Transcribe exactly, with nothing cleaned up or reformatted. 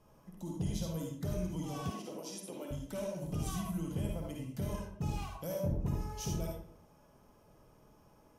Côté jamaïcain, nous voyons riche dans machiste mannequin. On veut tous vivre le rêve américain. Hein, je suis like